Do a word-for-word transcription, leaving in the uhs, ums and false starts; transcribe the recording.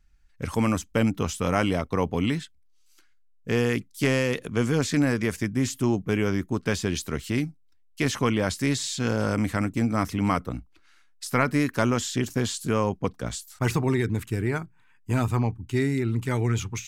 ερχόμενος πέμπτος στο ράλι Ακρόπολης, ε, και βεβαίως είναι διευθυντής του περιοδικού Τέσσερις Τροχή και σχολιαστής ε, μηχανοκίνητων αθλημάτων. Στράτη, καλώς ήρθες στο podcast. Ευχαριστώ πολύ για την ευκαιρία. Για ένα θέμα που καίει, οι ελληνικοί αγώνες, όπως